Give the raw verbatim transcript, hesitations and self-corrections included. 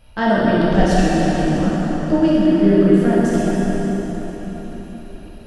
I don't need to pester you anymore, but we can be real good friends, can't we?